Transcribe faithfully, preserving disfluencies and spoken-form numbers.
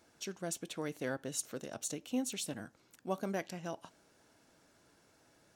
respiratory therapist for the Upstate Cancer Center. Welcome back to Health.